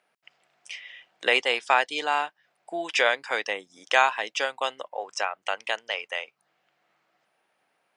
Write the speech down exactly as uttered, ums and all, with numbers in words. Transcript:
你哋快啲啦!姑丈佢哋而家喺將軍澳站等緊你哋